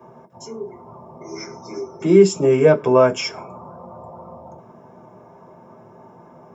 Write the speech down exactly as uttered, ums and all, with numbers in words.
песня я плачу.